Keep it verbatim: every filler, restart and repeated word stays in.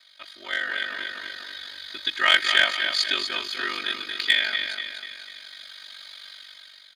of wherever, that the drive shaft will still go through and into the cab.